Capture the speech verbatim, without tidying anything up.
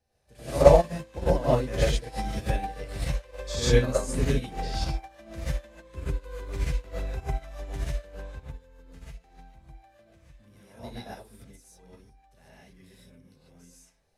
Bra tempo och neue Perspektiven entdeckt. Schön, dass es dir gibt. Wir laufen jetzt zwei, drei Bücher mit uns.